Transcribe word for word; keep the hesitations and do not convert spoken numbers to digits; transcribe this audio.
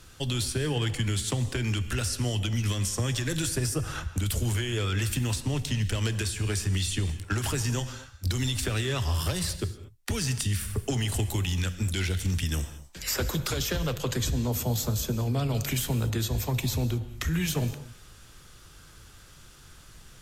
de Sèvres avec une centaine de placements en deux mille vingt-cinq et n'a de cesse de trouver les financements qui lui permettent d'assurer ses missions. Le président Dominique Ferrière reste positif au micro-colline de Jacqueline Pinon. Ça coûte très cher la protection de l'enfance, hein, c'est normal. En plus, on a des enfants qui sont de plus en plus